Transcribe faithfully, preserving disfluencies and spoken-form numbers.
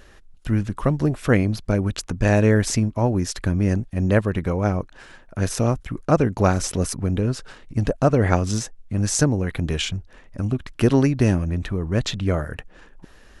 Through the crumbling frames by which the bad air seemed always to come in and never to go out, I saw through other glassless windows into other houses in a similar condition, and looked giddily down into a wretched yard,